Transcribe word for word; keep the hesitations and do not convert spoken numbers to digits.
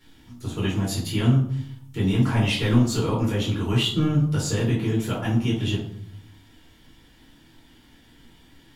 Das würde ich mal zitieren. Wir nehmen keine Stellung zu irgendwelchen Gerüchten. Dasselbe gilt für angebliche